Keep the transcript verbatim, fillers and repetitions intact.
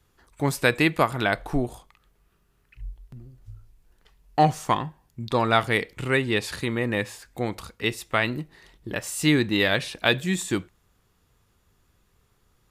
constaté par la Cour. Enfin, dans l'arrêt Reyes-Jiménez contre Espagne, la C E D H a dû se